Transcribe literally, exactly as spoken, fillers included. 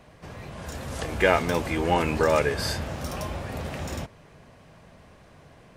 and Got Milky One brought us.